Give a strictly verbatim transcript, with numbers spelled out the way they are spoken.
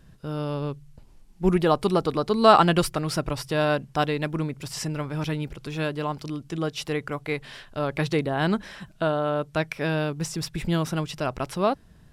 uh, budu dělat tohle, tohle, tohle a nedostanu se prostě tady, nebudu mít prostě syndrom vyhoření, protože dělám tohle, tyhle čtyři kroky uh, každý den, uh, tak uh, by s tím spíš mělo se naučit teda pracovat.